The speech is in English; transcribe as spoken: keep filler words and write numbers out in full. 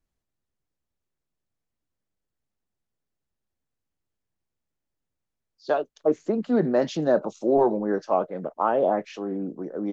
So I think you had mentioned that before when we were talking, but I actually we, we